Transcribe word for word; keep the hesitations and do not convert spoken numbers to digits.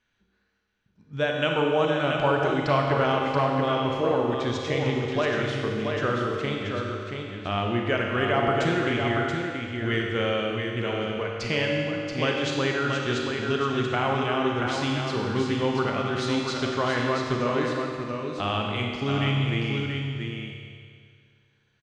that number one uh, part that we talked about, talked about before, which is changing the players from the charter of changes. Uh, we've got a great opportunity here with, uh, with you know, with what, ten legislators just literally bowing out of their seats or moving over to other seats to try and run for those, um, including the